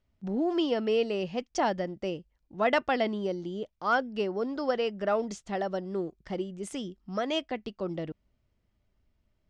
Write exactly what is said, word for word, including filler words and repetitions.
ಭೂಮಿಯ ಮೇಲೆ ಹೆಚ್ಚಾದಂತೆ ವಡಪಳನಿಯಲ್ಲಿ ಆಗ್ಗೆ ಒಂದೂವರೆ ಗ್ರೌಂಡ್ ಸ್ಥಳವನ್ನು ಖರೀದಿಸಿ ಮನೆ ಕಟ್ಟಿಕೊಂಡರು.